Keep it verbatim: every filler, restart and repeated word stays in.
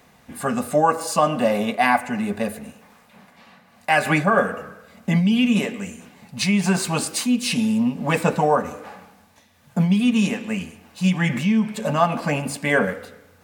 for the fourth Sunday after the Epiphany. As we heard, immediately Jesus was teaching with authority. Immediately he rebuked an unclean spirit.